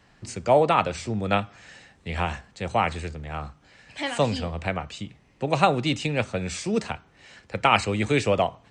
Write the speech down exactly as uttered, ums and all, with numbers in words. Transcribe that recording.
如此高大的树木呢？你看这话就是怎么样？奉承和拍马屁。不过汉武帝听着很舒坦，他大手一挥说道：